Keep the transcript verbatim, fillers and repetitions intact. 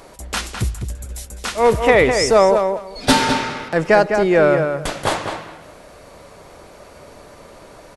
Okay, okay so, so I've got, I've got the, uh, the uh,